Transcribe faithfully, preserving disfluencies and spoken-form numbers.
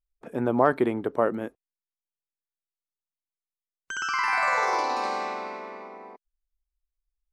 in the marketing department.